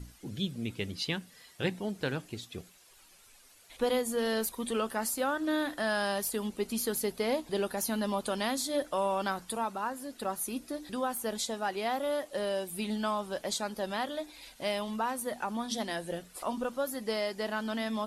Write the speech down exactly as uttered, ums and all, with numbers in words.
guides mécaniciens répondent à leurs questions. Perez Scooter Location, euh, c'est une petite société de location de motoneige. On a trois bases, trois sites, deux à Serre-Chevalière, euh, Villeneuve et Chantemerle, et une base à Montgenèvre. On propose des de randonnées